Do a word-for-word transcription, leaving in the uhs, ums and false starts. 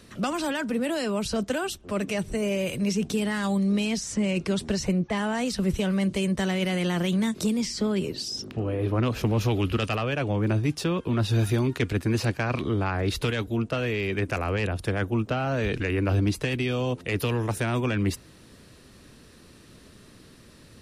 Vamos a hablar primero de vosotros, porque hace ni siquiera un mes eh, que os presentabais oficialmente en Talavera de la Reina. ¿Quiénes sois? Pues bueno, somos Ocultura Talavera, como bien has dicho, una asociación que pretende sacar la historia oculta de, de Talavera, historia oculta, de leyendas de misterio, eh, todo lo relacionado con el misterio.